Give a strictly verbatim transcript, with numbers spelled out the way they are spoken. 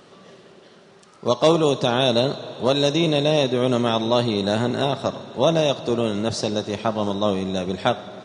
وقوله تعالى: والذين لا يدعون مع الله إلها آخر ولا يقتلون النفس التي حرم الله إلا بالحق